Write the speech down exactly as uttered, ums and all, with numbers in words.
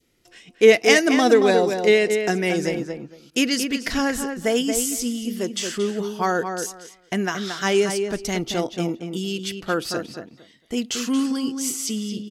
It, and, and the mother whales, it's, it's amazing. amazing. It is it because, because they, they see the true hearts and the, and the highest potential, potential in each person. person. They, they truly see